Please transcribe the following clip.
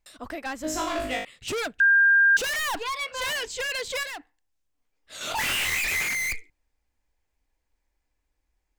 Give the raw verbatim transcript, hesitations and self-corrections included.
Okay, guys, there's someone over there. Shoot him! Shoot him! Get him! Shoot him! Shoot him! Shoot him!